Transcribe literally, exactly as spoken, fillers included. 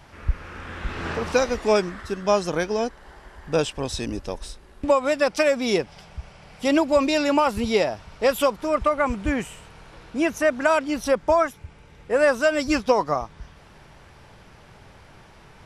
Për këtë kërkojmë që në bazë rregullat bësh prodhimi i tokës. Po vete tre vjet që nuk po mbjellim asnjë. E soptuar toka më dysh. Një cep lart, një cep poshtë, edhe zënë gjithë toka.